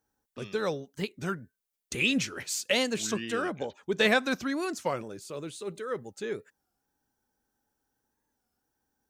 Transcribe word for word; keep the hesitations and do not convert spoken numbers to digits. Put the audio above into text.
Like mm. they're they, they're dangerous and they're so really durable. Would they have their three wounds finally? So they're so durable too.